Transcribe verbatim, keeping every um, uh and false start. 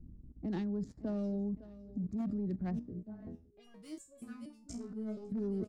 And I was so deeply depressed inside. And this was the girl who